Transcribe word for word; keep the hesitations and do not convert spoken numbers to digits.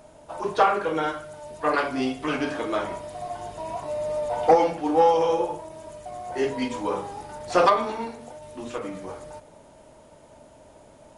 उच्चारण करना प्राणाग्नि प्रज्वलित करना है। ओम पूर्वो एक बीज हुआ, सतम दूसरा बीज हुआ।